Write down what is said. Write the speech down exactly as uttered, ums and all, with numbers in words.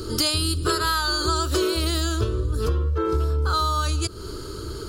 date, but I love him. Oh, yeah.